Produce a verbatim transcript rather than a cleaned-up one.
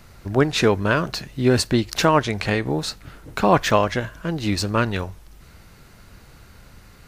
windshield mount, U S B charging cables, car charger and user manual.